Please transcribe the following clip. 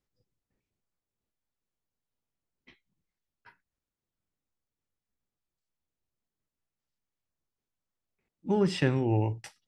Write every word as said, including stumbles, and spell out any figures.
目前我